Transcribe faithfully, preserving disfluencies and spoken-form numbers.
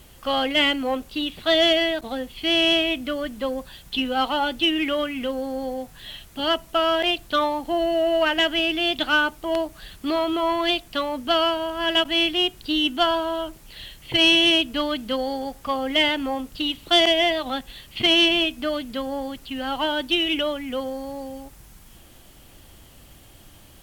Colin, mon petit frère, fais dodo, tu auras du lolo. Papa est en haut à laver les drapeaux, maman est en bas à laver les petits bas. Fais dodo, Colin, mon petit frère, fais dodo, tu auras du lolo.